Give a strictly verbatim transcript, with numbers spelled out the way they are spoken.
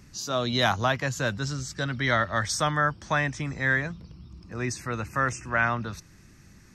So yeah, like I said, this is going to be our, our summer planting area, at least for the first round of